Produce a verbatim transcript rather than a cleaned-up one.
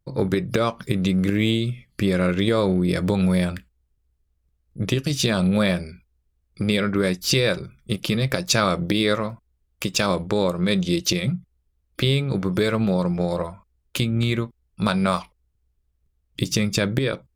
obed dok i digri piero aryo wi abongwen. Diki ceng angwen, nino dwe acel i kine ka cawa abiro ki cawa aboro me dieceng, piny obebedo muro muro ki ngido manok. I ceng cabit,